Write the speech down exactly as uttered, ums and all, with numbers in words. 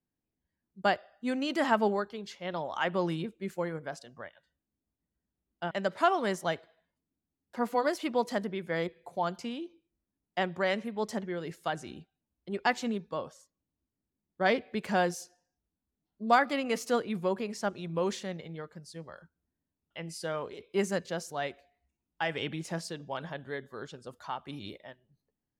But you need to have a working channel, I believe, before you invest in brand. Uh, and the problem is, like, performance people tend to be very quanty and brand people tend to be really fuzzy. And you actually need both, right? Because marketing is still evoking some emotion in your consumer. And so it isn't just like, I've A B tested one hundred versions of copy and